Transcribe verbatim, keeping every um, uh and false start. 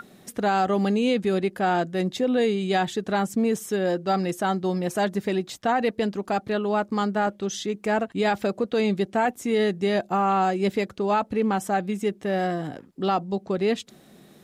Ministra României, Viorica Dăncilă, i-a și transmis doamnei Sandu un mesaj de felicitare pentru că a preluat mandatul și chiar i-a făcut o invitație de a efectua prima sa vizită la București.